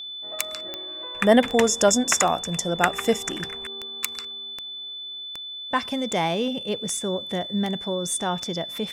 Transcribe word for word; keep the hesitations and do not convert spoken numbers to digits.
Menopause doesn't start until about fifty. Back in the day, it was thought that menopause started at fifty.